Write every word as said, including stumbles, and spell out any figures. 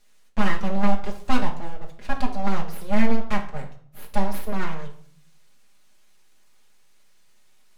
Black and white pathetic there with crooked legs yearning upward, still smiling.